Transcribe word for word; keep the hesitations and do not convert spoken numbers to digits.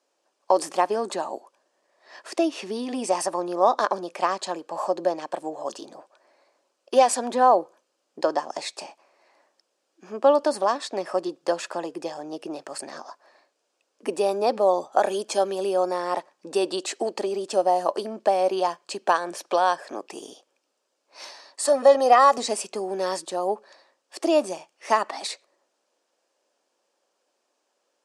Odzdravil Joe. V tej chvíli zazvonilo a oni kráčali po chodbe na prvú hodinu. Ja som Joe, dodal ešte. Bolo to zvláštne chodiť do školy, kde ho nik nepoznal. Kde nebol Riťo milionár, dedič útririťového impéria či pán spláchnutý. Som veľmi rád, že si tu u nás, Joe. V triede, chápeš?